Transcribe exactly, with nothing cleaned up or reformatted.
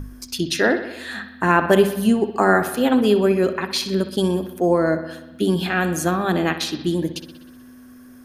teacher. Uh, but if you are a family where you're actually looking for being hands-on and actually being the teacher,